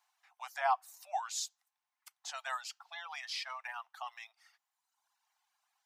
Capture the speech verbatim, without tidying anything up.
without force. So there is clearly a showdown coming.